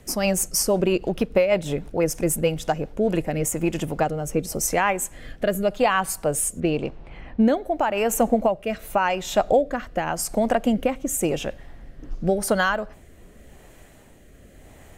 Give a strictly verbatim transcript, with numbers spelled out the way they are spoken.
Sobre o que pede o ex-presidente da República nesse vídeo divulgado nas redes sociais, trazendo aqui aspas dele. Não compareçam com qualquer faixa ou cartaz contra quem quer que seja. Bolsonaro